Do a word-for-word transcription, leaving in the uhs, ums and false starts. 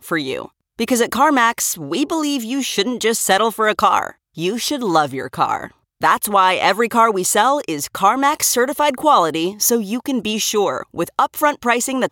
for you. Because at CarMax, we believe you shouldn't just settle for a car. You should love your car. That's why every car we sell is CarMax certified quality, so you can be sure with upfront pricing that's